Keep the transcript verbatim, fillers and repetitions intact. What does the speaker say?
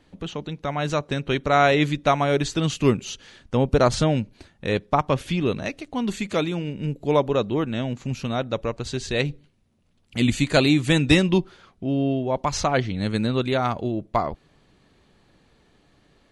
O pessoal tem que estar mais atento aí para evitar maiores transtornos. Então, a operação é, papa-fila, né, que é quando fica ali um, um colaborador, né, um funcionário da própria C C R, ele fica ali vendendo o, a passagem, né, vendendo ali a, o...